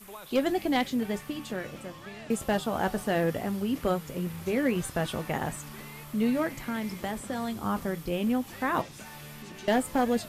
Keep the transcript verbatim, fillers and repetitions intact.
Given the connection to this feature, it's a very special episode, and we booked a very special guest, New York Times bestselling author Daniel Kraus, who just published